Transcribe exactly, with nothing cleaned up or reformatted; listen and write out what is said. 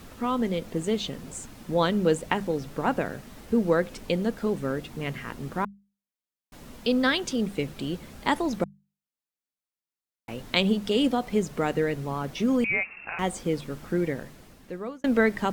prominent positions. One was Ethel's brother, who worked in the covert Manhattan Project. In nineteen fifty, Ethel's brother died, and he gave up his brother-in-law Julius as his recruiter. The Rosenberg couple